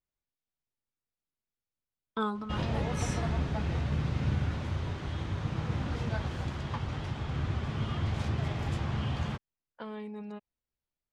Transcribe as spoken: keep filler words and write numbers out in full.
Aldım, evet. Aynen öyle.